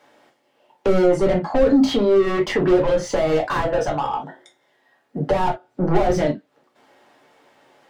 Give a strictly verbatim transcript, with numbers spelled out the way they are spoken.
Is it important to you to be able to say, I was a mom? That wasn't